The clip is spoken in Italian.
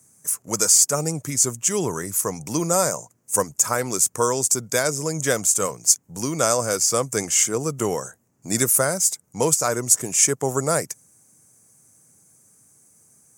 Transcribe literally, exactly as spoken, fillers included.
with a stunning piece of jewelry from Blue Nile. From timeless pearls to dazzling gemstones, Blue Nile has something she'll adore. Need it fast? Most items can ship overnight.